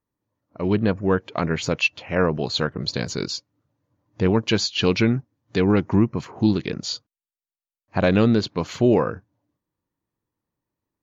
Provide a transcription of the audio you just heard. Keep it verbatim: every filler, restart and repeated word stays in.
I wouldn't have worked under such terrible circumstances. They weren't just children, they were a group of hooligans. Had I known this before,